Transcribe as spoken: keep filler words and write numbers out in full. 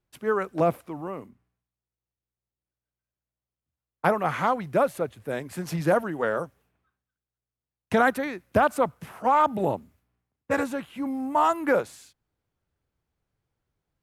Spirit left the room. I don't know how he does such a thing since he's everywhere. Can I tell you, that's a problem. That is a humongous